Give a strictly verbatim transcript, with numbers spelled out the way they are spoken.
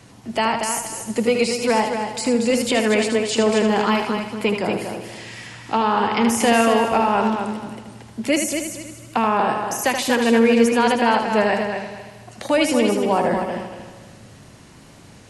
That's the biggest threat to this generation of children that I can think of. Uh, and so um, this uh, section I'm going to read is not about the poisoning of water.